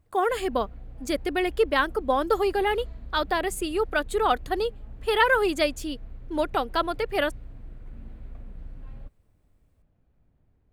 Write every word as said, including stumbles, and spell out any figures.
କ'ଣ ହେବ ଯେତେବେଳେ କି ବ୍ୟାଙ୍କ ବନ୍ଦ ହୋଇଗଲାଣି ଆଉ ତା'ର ସିଇଓ ପ୍ରଚୁର ଅର୍ଥ ନେଇ ଫେରାର ହୋଇଯାଇଛି? ମୋ ଟଙ୍କା ମୋତେ ଫେରସ୍ତ